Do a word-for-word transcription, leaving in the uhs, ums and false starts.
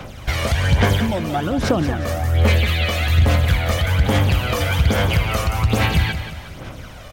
Montmeló sona.